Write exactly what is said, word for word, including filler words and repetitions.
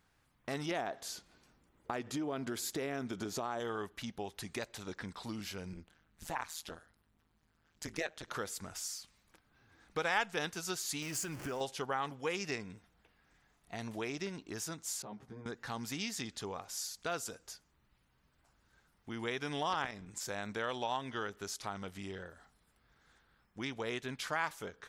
And yet, I do understand the desire of people to get to the conclusion faster, to get to Christmas. But Advent is a season built around waiting. And waiting isn't something that comes easy to us, does it? We wait in lines, and they're longer at this time of year. We wait in traffic